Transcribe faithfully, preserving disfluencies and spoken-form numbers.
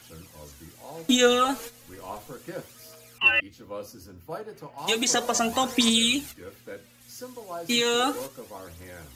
of the altar, yeah. we offer gifts. Each of us is invited to offer yeah, bisa pasang topi. A gift that symbolizes yeah. the work of our hands.